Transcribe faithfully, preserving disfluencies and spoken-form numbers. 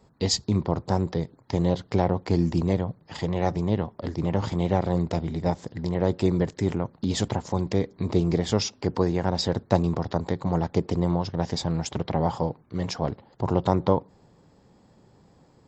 es importante tener claro que el dinero genera dinero, el dinero genera rentabilidad, el dinero hay que invertirlo y es otra fuente de ingresos que puede llegar a ser tan importante como la que tenemos gracias a nuestro trabajo mensual. Por lo tanto,